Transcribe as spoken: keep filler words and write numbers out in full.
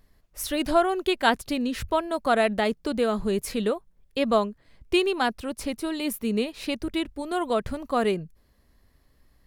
শ্রীধরনকে কাজটি নিষ্পন্ন করার দায়িত্ব দেওয়া হয়েছিল এবং তিনি মাত্র ছেচল্লিশ দিনে সেতুটির পুনর্গঠন করেন।